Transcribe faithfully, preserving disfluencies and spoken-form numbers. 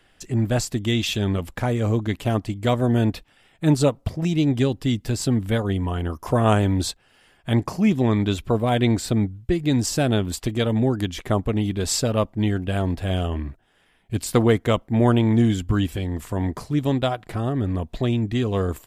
investigation of Cuyahoga County government, ends up pleading guilty to some very minor crimes. And Cleveland is providing some big incentives to get a mortgage company to set up near downtown. It's the Wake Up Morning News Briefing from Cleveland dot com and the Plain Dealer.